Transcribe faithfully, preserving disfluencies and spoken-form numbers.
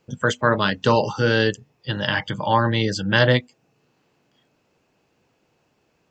the first part of my adulthood in the active Army as a medic.